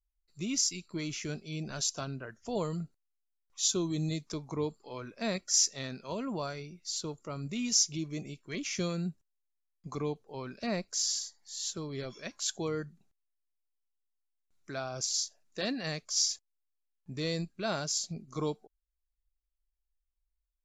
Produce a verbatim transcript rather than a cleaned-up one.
this equation in a standard form. So we need to group all x and all y. So from this given equation, group all x. So we have x squared plus ten x, then plus group